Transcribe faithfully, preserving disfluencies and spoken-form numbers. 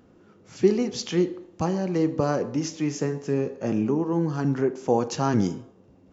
Phillip Street Paya Lebar Districentre and Lorong one hundred four Changi